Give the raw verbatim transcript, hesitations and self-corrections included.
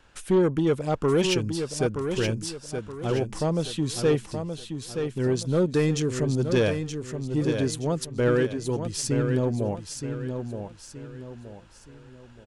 Fear be of apparitions, be of said the prince. Said I will promise you safety. Promise you safety. There is no danger from the dead. He that is once buried will be seen no more.